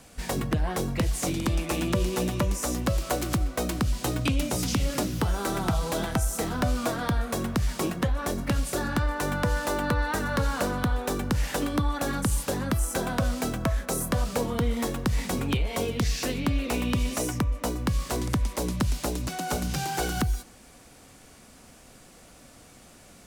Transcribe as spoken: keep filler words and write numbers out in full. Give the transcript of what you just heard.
Докатились, исчерпалась она до конца, но расстаться с тобой не решились.